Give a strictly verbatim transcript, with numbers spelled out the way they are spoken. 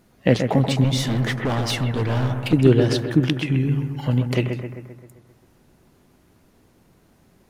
Elle continue son exploration de l'art et de la sculpture en Italie.